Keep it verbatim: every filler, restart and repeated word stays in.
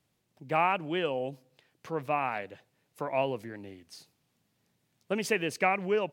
God will provide for all of your needs. Let me say this. God will